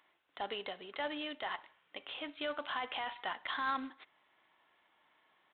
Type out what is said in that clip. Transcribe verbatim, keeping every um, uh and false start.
w w w dot the kids yoga podcast dot com.